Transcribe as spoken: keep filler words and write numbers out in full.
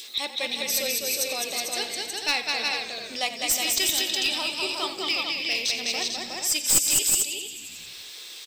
happening. So it is called as a pattern. Like this, we have to complete page number sixty.